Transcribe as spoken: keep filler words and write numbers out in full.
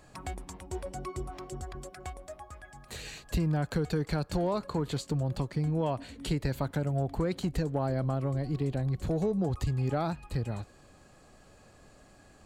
Tēnā koutou katoa, ko Just Mon Talking Ua, ki te whakarongo koe ki te waia marunga irirangi poho mō tini rā, te rā.